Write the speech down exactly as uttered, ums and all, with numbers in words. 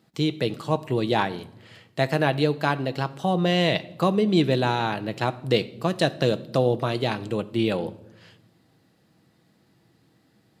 ที่เป็นครอบครัวใหญ่แต่ขณะเดียวกันนะครับพ่อแม่ก็ไม่มีเวลานะครับเด็กก็จะเติบโตมาอย่างโดดเดี่ยว